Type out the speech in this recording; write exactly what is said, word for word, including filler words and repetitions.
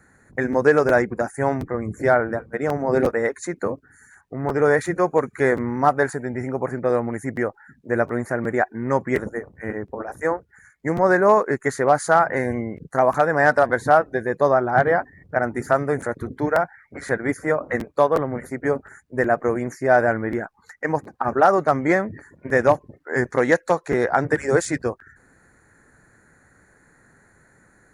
el modelo de la Diputación Provincial de Almería, un modelo de éxito, un modelo de éxito porque más del setenta y cinco por ciento de los municipios de la provincia de Almería no pierde eh, población, y un modelo eh, que se basa en trabajar de manera transversal desde todas las áreas, garantizando infraestructura y servicios en todos los municipios de la provincia de Almería. Hemos hablado también de dos eh, proyectos que han tenido éxito